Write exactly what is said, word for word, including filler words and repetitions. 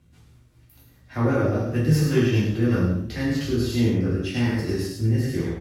However, the disillusioned villain tends to assume that the chance is minuscule.